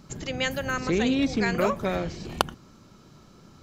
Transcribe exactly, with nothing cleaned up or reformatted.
streameando nada más sí, ahí jugando. Sin broncas.